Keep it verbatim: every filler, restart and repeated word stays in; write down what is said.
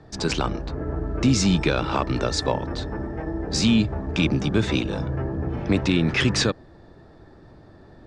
Das Land. Die Sieger haben das Wort. Sie geben die Befehle. Mit den Kriegsverbrechen